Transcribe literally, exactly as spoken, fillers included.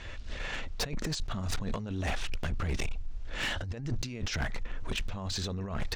Take this pathway on the left, I pray thee, and then the deer track which passes on the right.